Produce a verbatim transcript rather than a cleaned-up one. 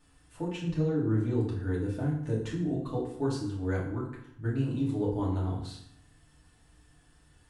Fortune teller revealed to her the fact that two occult forces were at work, bringing evil upon the house.